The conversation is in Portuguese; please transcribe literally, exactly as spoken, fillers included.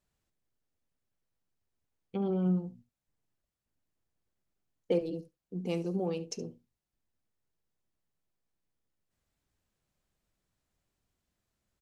Hum, sei, entendo muito.